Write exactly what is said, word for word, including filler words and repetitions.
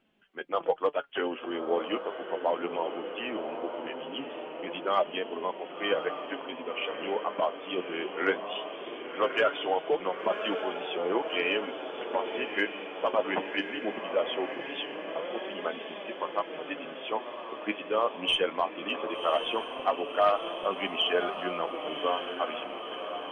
Maintenant, il faut que l'autre acteur joue un rôle, comme le Parlement aussi, ou le Premier ministre. Le président a bien pour le rencontrer avec le président Chagnon à partir de lundi. Notre réaction encore, notre parti opposition est OK. Je pense que ça va faire faiblir mobilisation opposition. À continuer de manifester pour sa des démissions au président Michel Martelly, sa déclaration, avocat André Michel, une opposant à